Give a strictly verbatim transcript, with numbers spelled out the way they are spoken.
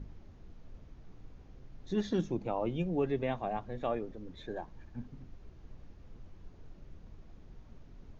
芝士薯条，英国这边好像很少有这么吃的。